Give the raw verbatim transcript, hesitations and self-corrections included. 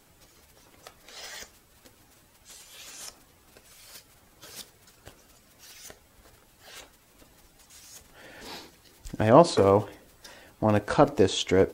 I also want to cut this strip